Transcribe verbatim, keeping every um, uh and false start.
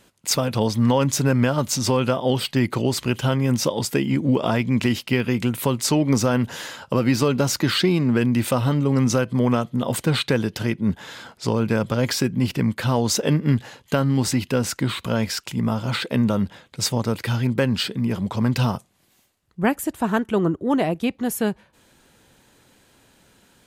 zweitausendneunzehn im März soll der Ausstieg Großbritanniens aus der E U eigentlich geregelt vollzogen sein. Aber wie soll das geschehen, wenn die Verhandlungen seit Monaten auf der Stelle treten? Soll der Brexit nicht im Chaos enden, dann muss sich das Gesprächsklima rasch ändern. Das Wort hat Karin Bensch in ihrem Kommentar. Brexit-Verhandlungen ohne Ergebnisse,